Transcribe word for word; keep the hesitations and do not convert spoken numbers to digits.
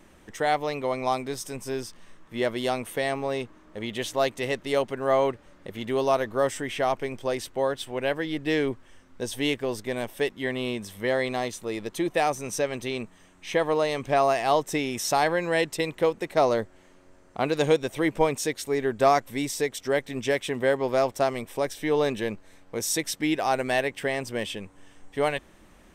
you're traveling, going long distances, if you have a young family, if you just like to hit the open road, if you do a lot of grocery shopping, play sports, whatever you do, this vehicle is going to fit your needs very nicely. The two thousand seventeen Chevrolet Impala L T, Siren Red tint coat the color. Under the hood, the three point six liter D O C V six direct injection variable valve timing flex fuel engine with six speed automatic transmission. If you want to